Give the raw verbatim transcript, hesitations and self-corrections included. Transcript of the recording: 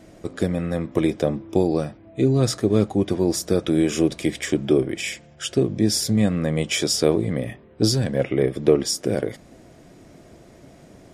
по каменным плитам пола и ласково окутывал статуи жутких чудовищ, что бессменными часовыми замерли вдоль старых